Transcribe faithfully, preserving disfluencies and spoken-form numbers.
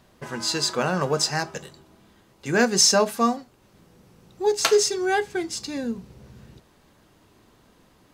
Francisco, and I don't know what's happening. Do you have his cell phone? What's this in reference to?